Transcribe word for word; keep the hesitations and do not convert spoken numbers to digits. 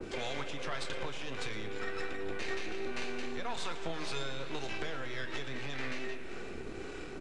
wall which he tries to push into you. It also forms a little barrier, giving him